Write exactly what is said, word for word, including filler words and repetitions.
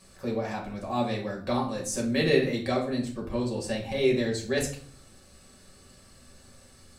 what happened with Aave, where Gauntlet submitted a governance proposal saying, hey, there's risk